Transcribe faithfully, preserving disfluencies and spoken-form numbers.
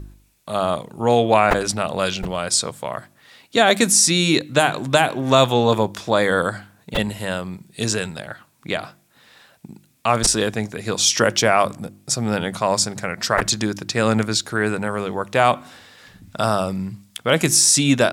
uh, role-wise, not legend-wise so far. Yeah, I could see that that level of a player in him is in there. Yeah. Obviously, I think that he'll stretch out something that Nick Collison kind of tried to do at the tail end of his career that never really worked out. Um, but I could see that